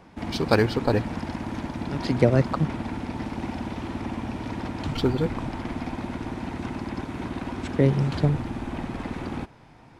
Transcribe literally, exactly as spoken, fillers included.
Wrzucaj, wrzucaj. Znaczy działeko? Przez rzekę. Szpiegiem tam.